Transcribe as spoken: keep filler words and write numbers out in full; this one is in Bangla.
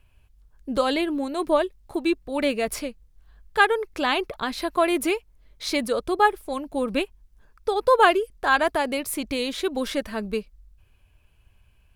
দলের মনোবল খুবই পড়ে গেছে কারণ ক্লায়েন্ট আশা করে যে সে যতবার ফোন করবে ততবারই তারা তাদের সিটে এসে বসে থাকবে।